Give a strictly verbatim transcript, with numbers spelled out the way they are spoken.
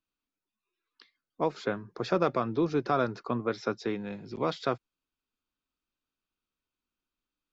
Owszem, posiada pan duży talent konwersacyjny, zwłaszcza w